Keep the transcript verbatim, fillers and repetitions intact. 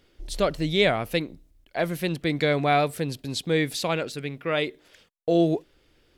start to the year. I think everything's been going well. Everything's been smooth. Sign-ups have been great. All